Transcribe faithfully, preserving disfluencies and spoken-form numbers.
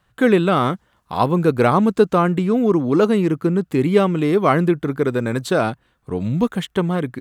மக்கள் எல்லாம் அவங்க கிராமத்த தாண்டியும் ஒரு உலகம் இருக்குன்னு தெரியாமலே வாழ்ந்துட்டு இருக்கறத நெனச்சா ரொம்ப கஷ்டமா இருக்கு.